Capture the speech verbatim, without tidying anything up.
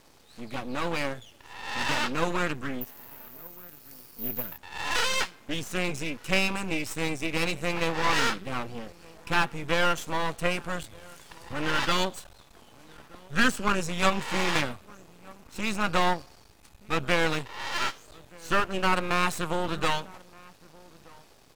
You've got no air. You've got nowhere to breathe. You're done. These things eat caiman. These things eat anything they want to eat down here. Capybara, small tapirs, when they're adults. This one is a young female. She's an adult, but barely. Certainly not a massive old adult.